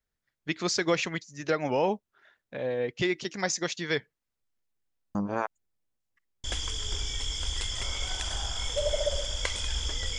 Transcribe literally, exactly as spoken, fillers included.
Vi que você gosta muito de Dragon Ball. O que, que que mais você gosta de ver? Ah,